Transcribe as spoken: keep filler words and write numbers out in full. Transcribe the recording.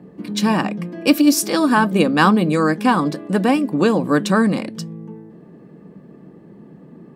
check. If you still have the amount in your account, the bank will return it.